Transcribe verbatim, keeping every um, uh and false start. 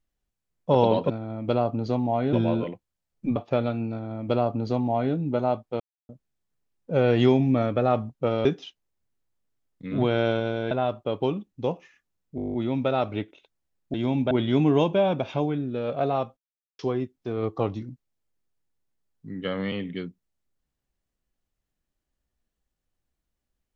اه طب ب- بلعب نظام طب معين. عضلة. ب- فعلا آه، بلعب نظام معين. بلعب آه، يوم آه، بلعب آه، صدر، امم. وبلعب بول ظهر، ويوم بلعب رجل، ويوم ب... واليوم الرابع بحاول آه، ألعب شوية آه، كارديو. جميل جدا.